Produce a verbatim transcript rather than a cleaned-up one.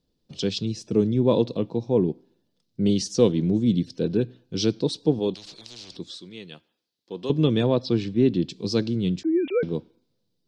Wcześniej stroniła od alkoholu. Miejscowi mówili wtedy, że to z powodów wyrzutów sumienia. Podobno miała coś wiedzieć o zaginięciu Jerzego.